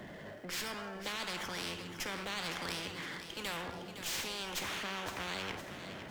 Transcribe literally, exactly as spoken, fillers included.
dramatically, dramatically, you know, change how I